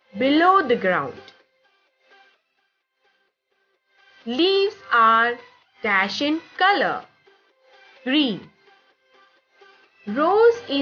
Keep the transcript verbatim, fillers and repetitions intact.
below the ground. Leaves are dash in color. Green. Rose is